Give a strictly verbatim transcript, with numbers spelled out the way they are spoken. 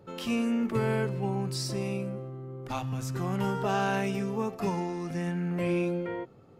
Kingbird won't sing. Papa's gonna buy you a golden ring.